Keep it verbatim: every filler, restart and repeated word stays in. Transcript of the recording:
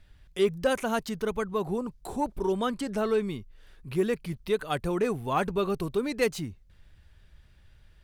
एकदाचा हा चित्रपट बघून खूप रोमांचित झालोय मी! गेले कित्येक आठवडे वाट बघत होतो मी त्याची.